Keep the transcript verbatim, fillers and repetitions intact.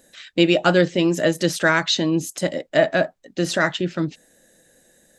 maybe other things as distractions to uh, uh, distract you from